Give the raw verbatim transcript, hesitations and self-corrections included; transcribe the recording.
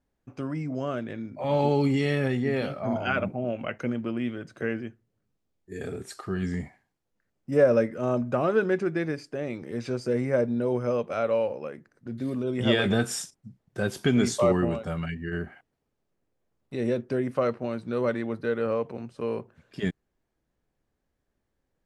three one and oh yeah, yeah. Um, out of home. I couldn't believe it. It's crazy. Yeah, that's crazy. Yeah, like um Donovan Mitchell did his thing. It's just that he had no help at all. Like the dude literally had Yeah, like that's that's been the story points. with them, I hear. Yeah, he had thirty-five points. Nobody was there to help him. So Can't